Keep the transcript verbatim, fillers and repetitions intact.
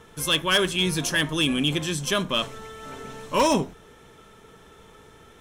It's like, why would you use a trampoline when you could just jump up? Oh!